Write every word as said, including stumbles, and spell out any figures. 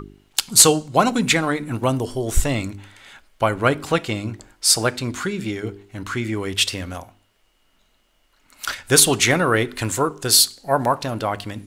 So why don't we generate and run the whole thing by right-clicking, selecting Preview, and Preview H T M L. This will generate, convert this R Markdown document